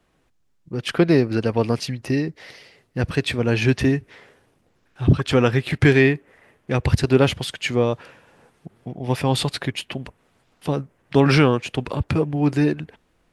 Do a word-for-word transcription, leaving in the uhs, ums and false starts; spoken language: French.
Bah, tu connais, vous allez avoir de l'intimité, et après tu vas la jeter, après tu vas la récupérer, et à partir de là, je pense que tu vas, on on va faire en sorte que tu tombes, enfin, dans le jeu, hein, tu tombes un peu amoureux d'elle,